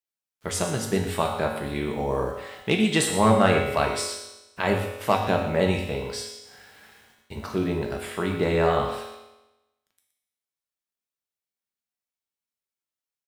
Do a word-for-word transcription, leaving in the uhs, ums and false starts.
or something that's been fucked up for you, or maybe you just want my advice. I've fucked up many things, including a free day off.